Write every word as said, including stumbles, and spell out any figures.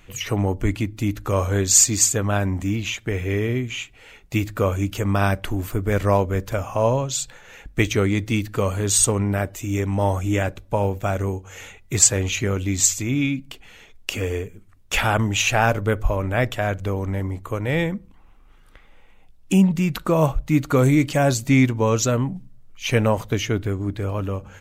شما بگید دیدگاه سیستم اندیش بهش، دیدگاهی که معطوف به رابطه هاست، به جای دیدگاه سنتی ماهیت باور و اسنشیالیستیک که کم شر به پا نکرده و نمی کنه. این دیدگاه دیدگاهی که از دیر بازم شناخته شده بوده، حالا